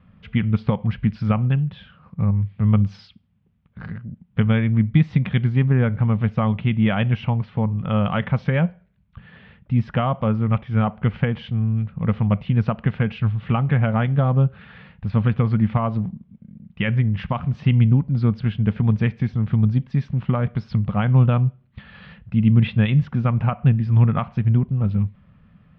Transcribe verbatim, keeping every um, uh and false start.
Spiel und das Dortmund-Spiel zusammennimmt. Ähm, wenn man es wenn man irgendwie ein bisschen kritisieren will, dann kann man vielleicht sagen, okay, die eine Chance von äh, Alcacer, die es gab, also nach dieser abgefälschten oder von Martinez abgefälschten Flanke, Hereingabe, das war vielleicht auch so die Phase, die einzigen schwachen zehn Minuten, so zwischen der fünfundsechzigsten und fünfundsiebzigsten vielleicht bis zum drei null dann, die die Münchner insgesamt hatten in diesen hundertachtzig Minuten, also